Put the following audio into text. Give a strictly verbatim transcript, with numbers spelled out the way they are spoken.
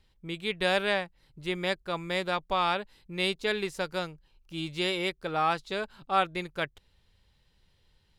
मिगी डर ऐ जे में कम्मै दा भार नेईं झल्ली सकङ की जे एह् क्लासा च हर दिन कट्ठा ।